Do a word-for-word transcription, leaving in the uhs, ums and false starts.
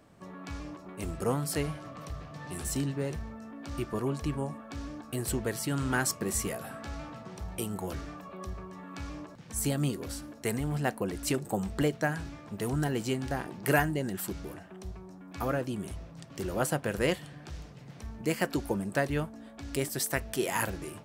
en bronce, en silver y por último en su versión más preciada, en gold. Sí amigos, tenemos la colección completa de una leyenda grande en el fútbol. Ahora dime, ¿te lo vas a perder? Deja tu comentario que esto está que arde.